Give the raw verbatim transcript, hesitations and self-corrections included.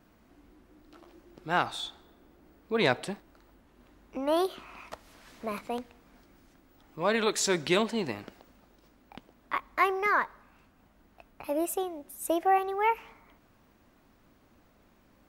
Mouse, what are you up to? Me? Nothing. Why do you look so guilty then? I I'm not. Have you seen Saber anywhere?